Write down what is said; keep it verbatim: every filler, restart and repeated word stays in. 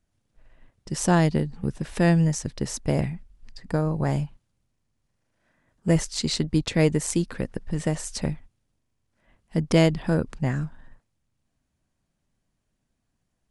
decided with the firmness of despair to go away, lest she should betray the secret that possessed her, a dead hope now.